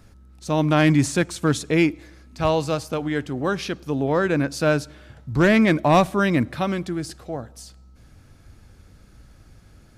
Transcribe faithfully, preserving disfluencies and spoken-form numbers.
Psalm ninety-six, verse eight, tells us that we are to worship the Lord, and it says, "Bring an offering and come into his courts."